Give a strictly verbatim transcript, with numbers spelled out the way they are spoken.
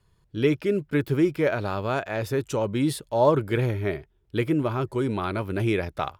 لیکن پرتھوی کے علاوہ ایسے چوبیس اور گَرہ ہیں لیکن وہاں کوئی مانو نہیں رہتا۔